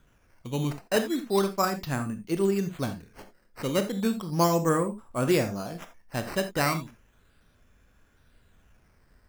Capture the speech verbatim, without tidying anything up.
of almost every fortified town in Italy and Flanders, so let the Duke of Marlborough, or the Allies, have set down